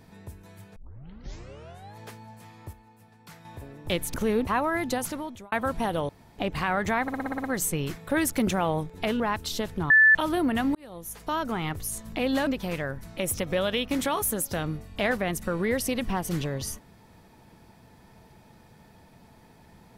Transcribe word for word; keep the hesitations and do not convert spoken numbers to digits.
Its include power adjustable driver pedal, a power driver seat, cruise control, a wrapped shift knob, aluminum wheels, fog lamps, a low indicator, a stability control system, air vents for rear-seated passengers.